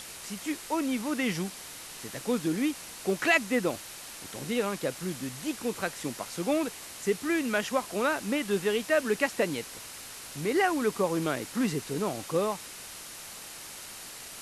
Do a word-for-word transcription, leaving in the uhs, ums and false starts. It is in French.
se situe au niveau des joues. C'est à cause de lui qu'on claque des dents. Autant dire hein, qu'à plus de dix contractions par seconde, c'est plus une mâchoire qu'on a, mais de véritables castagnettes. Mais là où le corps humain est plus étonnant encore,